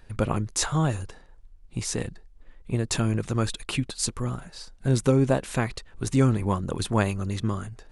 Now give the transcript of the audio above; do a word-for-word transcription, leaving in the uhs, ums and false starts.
"But I'm tired," he said, in a tone of the most acute surprise, as though that fact was the only one that was weighing on his mind.